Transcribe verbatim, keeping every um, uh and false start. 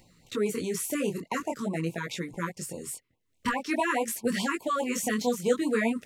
to raise use safe and ethical manufacturing practices. Pack your bags with high-quality essentials you'll be wearing